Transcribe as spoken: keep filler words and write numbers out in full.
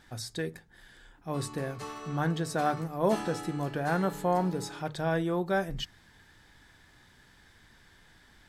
Plastik. Aus der, manche sagen auch, dass die moderne Form des Hatha Yoga entsteht.